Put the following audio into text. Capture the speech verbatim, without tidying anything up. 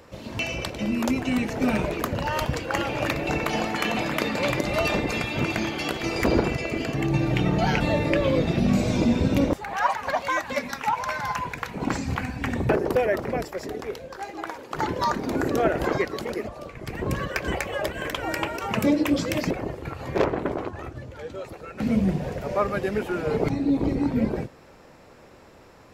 Tora, ti faccio passare qui. Tora, fíjate, fíjate. A forma de